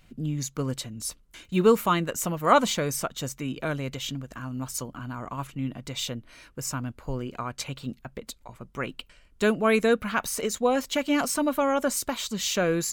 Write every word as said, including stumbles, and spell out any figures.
news bulletins. You will find that some of our other shows, such as the early edition with Alan Russell and our afternoon edition with Simon Pauley, are taking a bit of a break. Don't worry though, perhaps it's worth checking out some of our other specialist shows